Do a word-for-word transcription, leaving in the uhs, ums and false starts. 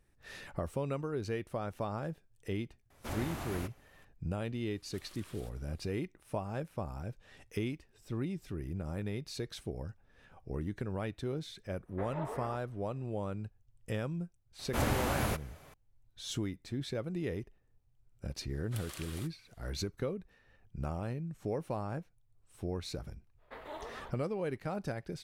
Our phone number is eight five five, eight three three, nine eight six four. That's eight five five, eight three three, nine eight six four. Or you can write to us at one five one one M Sycamore Avenue, Suite two seventy-eight. That's here in Hercules. Our zip code, nine four five four seven. Another way to contact us,